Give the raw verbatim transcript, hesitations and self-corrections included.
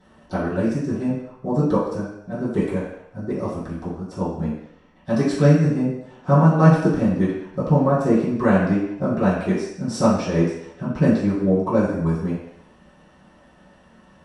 I related to him what the doctor and the vicar and the other people had told me, and explained to him how my life depended upon my taking brandy and blankets and sunshades and plenty of warm clothing with me.